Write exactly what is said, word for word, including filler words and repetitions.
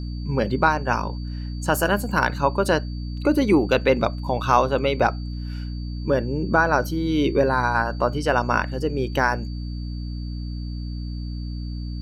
เหมือนที่บ้านเราศาสนสถานเขาก็จะก็จะอยู่กันเป็นแบบของเขาจะไม่แบบเหมือนบ้านเราที่เวลาตอนที่จะละหมาดเขาจะมีการ